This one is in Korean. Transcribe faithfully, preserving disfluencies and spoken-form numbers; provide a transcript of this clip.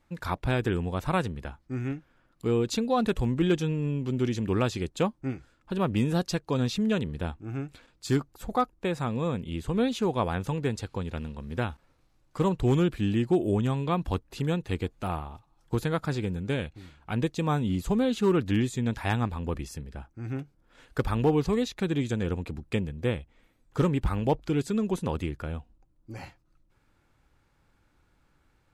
갚아야 될 의무가 사라집니다. 음흠. 그 친구한테 돈 빌려준 분들이 좀 놀라시겠죠? 음. 하지만 민사채권은 십 년입니다. 음흠. 즉 소각 대상은 이 소멸시효가 완성된 채권이라는 겁니다. 그럼 돈을 빌리고 오 년간 버티면 되겠다고 생각하시겠는데 음. 안 됐지만 이 소멸시효를 늘릴 수 있는 다양한 방법이 있습니다. 음흠. 그 방법을 소개시켜드리기 전에 여러분께 묻겠는데 그럼 이 방법들을 쓰는 곳은 어디일까요? 네.